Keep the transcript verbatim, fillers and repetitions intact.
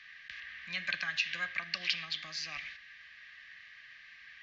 Нет, братанчик, давай продолжим наш базар.